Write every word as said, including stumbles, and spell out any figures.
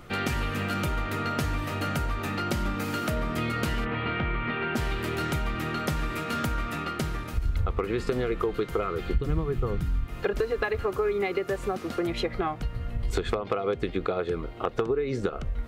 A proč byste měli koupit právě tuto nemovitost? Protože tady v okolí najdete snad úplně všechno. Což vám právě teď ukážeme. A to bude jízda.